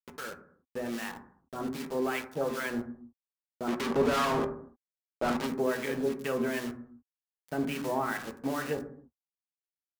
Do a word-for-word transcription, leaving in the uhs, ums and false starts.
than that. Some people like children, some people don't. Some people are good with children, some people aren't. It's more just